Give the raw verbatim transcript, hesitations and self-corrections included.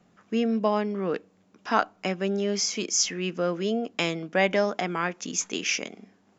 Wimborne Road Park Avenue Suites River Wing and Braddell M R T Station